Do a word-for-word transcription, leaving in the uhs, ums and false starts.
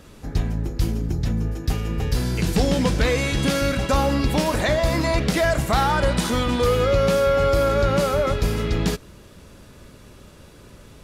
Ik voel me beter dan voorheen, ik ervaar het geluk.